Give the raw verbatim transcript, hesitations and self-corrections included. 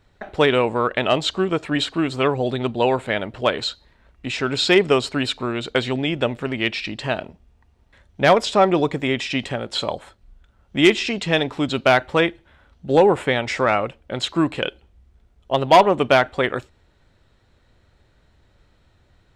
plate over and unscrew the three screws that are holding the blower fan in place. Be sure to save those three screws as you'll need them for the H G ten. Now it's time to look at the H G ten itself. The H G ten includes a backplate, blower fan shroud, and screw kit. On the bottom of the backplate are